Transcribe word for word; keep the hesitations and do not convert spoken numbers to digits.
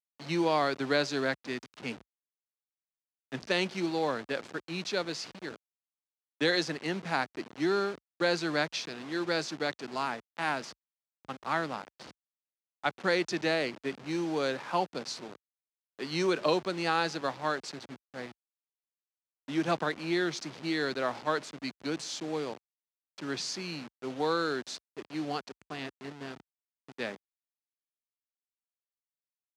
you are the resurrected King. And thank you, Lord, that for each of us here, there is an impact that your resurrection and your resurrected life has on our lives. I pray today that you would help us, Lord, that you would open the eyes of our hearts as we pray. That you would help our ears to hear, that our hearts would be good soil to receive the words that you want to plant in them today.